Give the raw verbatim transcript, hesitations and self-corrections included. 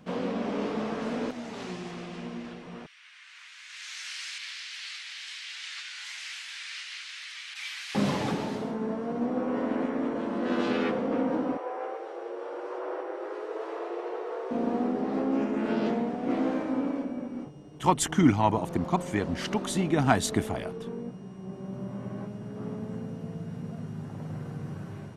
Trotz Kühlhaube auf dem Kopf werden Stucksiege heiß gefeiert.